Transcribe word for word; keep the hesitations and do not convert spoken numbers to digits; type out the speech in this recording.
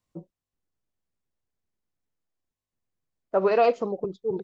طب وايه رايك في ام كلثوم؟